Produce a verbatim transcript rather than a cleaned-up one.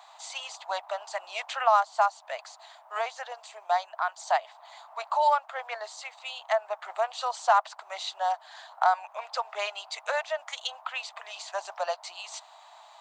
seized weapons and neutralized suspects, residents remain unsafe. We call on Premier Lesufi and the Provincial SAPS Commissioner um, Umtombeni to urgently increase police visibilities,